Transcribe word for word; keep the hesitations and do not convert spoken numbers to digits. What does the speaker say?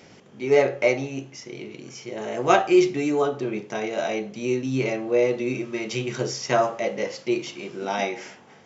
do you have any savings ya at what age do you want to retire ideally and where do you imagine yourself at that stage in life